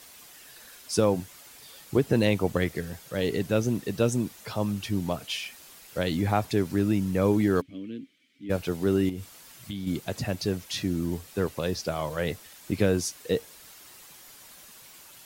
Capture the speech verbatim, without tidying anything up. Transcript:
So with an ankle breaker, right, it doesn't it doesn't come too much, right? You have to really know your opponent. You have to really be attentive to their play style, right? Because it,